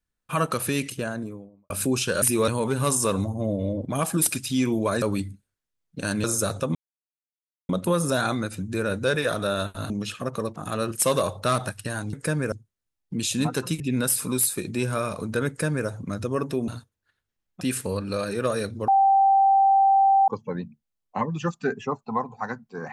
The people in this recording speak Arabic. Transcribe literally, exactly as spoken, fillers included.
حركة فيك يعني ومقفوشة قصدي، هو بيهزر، ما هو معاه فلوس كتير وعايز أوي يعني يوزع. طب ما توزع يا عم في الدرة داري على مش حركة لط- على الصدقة بتاعتك يعني الكاميرا، مش ان انت تيجي الناس فلوس في ايديها قدام الكاميرا، ما ده برضو لطيفة، ولا ايه رأيك برضو؟ القصه دي انا برضو شفت شفت برضو حاجات